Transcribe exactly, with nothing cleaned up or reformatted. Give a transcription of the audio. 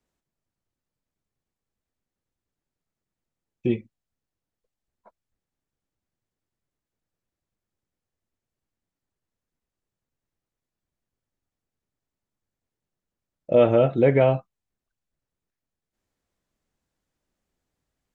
Sim. Aham, legal.